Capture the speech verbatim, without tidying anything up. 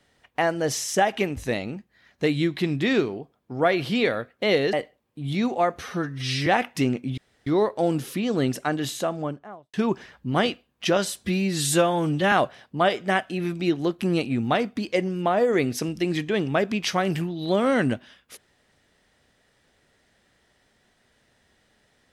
And the second thing that you can do right here is that you are projecting your own feelings onto someone else who might just be zoned out, might not even be looking at you, might be admiring some things you're doing, might be trying to learn